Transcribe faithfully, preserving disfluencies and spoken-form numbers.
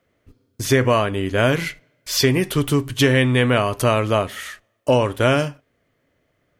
Zebaniler seni tutup cehenneme atarlar. Orada